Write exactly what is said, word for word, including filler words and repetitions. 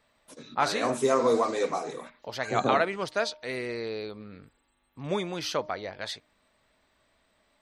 ¿Ah, sí? Un algo igual medio para arriba. O sea que ahora mismo estás eh, muy, muy sopa ya, casi.